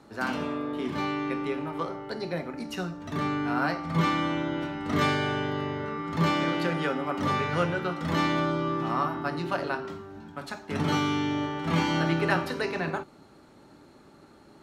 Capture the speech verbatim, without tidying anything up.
thời gian thì cái tiếng nó vỡ. Tất nhiên cái này còn ít chơi. Đấy. Nếu chơi nhiều nó còn ổn định hơn nữa cơ. Đó, và như vậy là nó chắc tiếng hơn. Tại vì cái đàn trước đây cái này nó